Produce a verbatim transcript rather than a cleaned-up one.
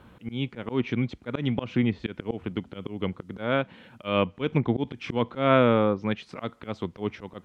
они, короче, ну, типа, когда они в машине сидят, рофлят друг над другом, когда э, Бэтмен какого-то чувака, значит, а как раз вот того чувака,